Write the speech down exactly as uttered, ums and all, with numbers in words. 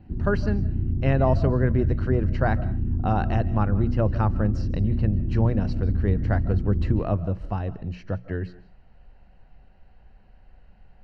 person, and also we're going to be at the Creative Track uh, at Modern Retail Conference, and you can join us for the Creative Track because we're two of the five instructors.